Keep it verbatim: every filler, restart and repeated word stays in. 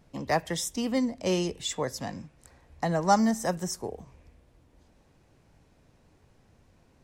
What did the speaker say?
named after Stephen A. Schwarzman, an alumnus of the school.